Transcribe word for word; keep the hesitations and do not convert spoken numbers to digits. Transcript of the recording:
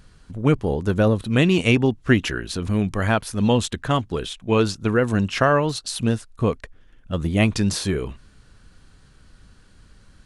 Whipple developed many able preachers, of whom perhaps the most accomplished was the Reverend Charles Smith Cook of the Yankton Sioux.